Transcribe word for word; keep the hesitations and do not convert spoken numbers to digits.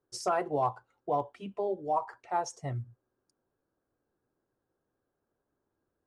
sidewalk while people walk past him.